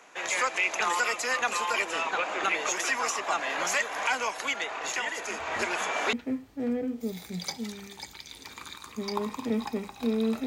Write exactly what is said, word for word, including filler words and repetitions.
Soit, non, vous arrêtez, non, vous êtes arrêtés. Non, non, mais donc si vous restez pas, c'est alors. Oui, mais je vais arrêter. Oui.